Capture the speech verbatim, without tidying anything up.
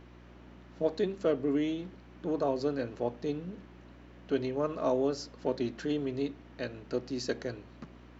fourteen February two thousand and fourteen twenty one hours forty three minute and thirty Second